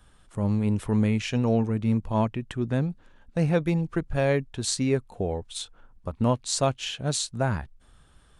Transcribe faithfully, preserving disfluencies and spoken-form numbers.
From information already imparted to them, they have been prepared to see a corpse, but not such as that.